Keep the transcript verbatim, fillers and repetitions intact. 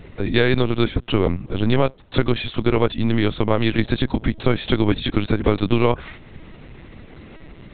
Ja jedną rzecz doświadczyłem, że nie ma czego się sugerować innymi osobami. Jeżeli chcecie kupić coś, z czego będziecie korzystać bardzo dużo,